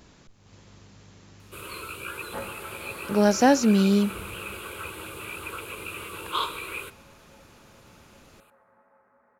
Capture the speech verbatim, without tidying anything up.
глаза змеи.